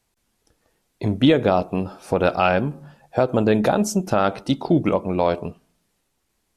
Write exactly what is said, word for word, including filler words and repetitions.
Im Biergarten vor der Alm hört man den ganzen Tag die Kuhglocken läuten.